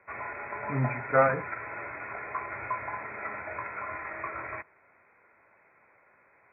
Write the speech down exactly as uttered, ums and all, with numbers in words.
Indicar.